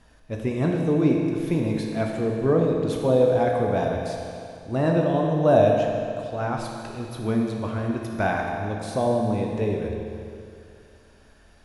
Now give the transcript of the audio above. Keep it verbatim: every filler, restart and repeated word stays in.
At the end of the week, the Phoenix, after a brilliant display of acrobatics, landed on the ledge, clasped its wings behind its back, and looked solemnly at David.